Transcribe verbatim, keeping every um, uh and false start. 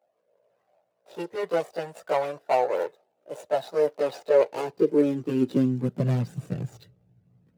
Keep your distance going forward, especially if they're still actively engaging with the narcissist.